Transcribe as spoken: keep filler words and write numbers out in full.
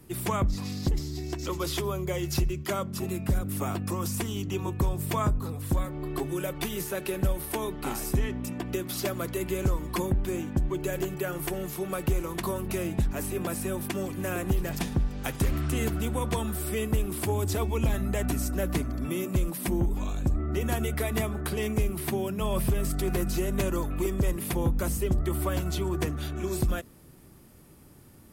Ifwap no bashuanga ichidi cup chidi cup fa proceed mu konfako kubula pisa ke no focus dep shama tegelo nkope udalinda mfumfu magelo nkonke I see myself move na nina addictive ni what I'm feeling for chabulan that is nothing meaningful nina nikani I'm clinging for no offense to the general women folk I seem to find you then lose my